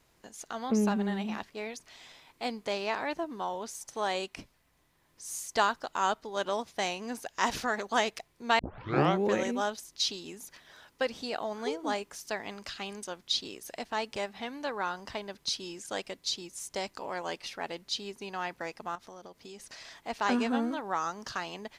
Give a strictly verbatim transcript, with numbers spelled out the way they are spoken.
It's almost seven and a Mm-hmm. half years. And they are the most like stuck up little things ever. Like my dad really Really? loves cheese, but he only Ooh. likes certain kinds of cheese. If I give him the wrong kind of cheese, like a cheese stick or like shredded cheese, you know, I break him off a little piece. If I give him Uh-huh. the wrong kind,